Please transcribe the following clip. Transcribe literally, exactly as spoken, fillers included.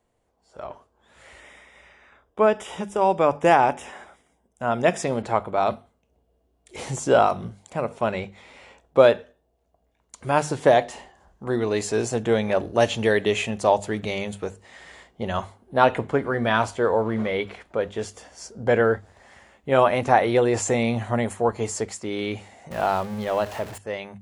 So, but it's all about that. Um, next thing I'm going to talk about is um, kind of funny, but Mass Effect re-releases. They're doing a Legendary Edition. It's all three games with, you know, not a complete remaster or remake, but just better, you know, anti-aliasing, running four K sixty, um, you know, that type of thing.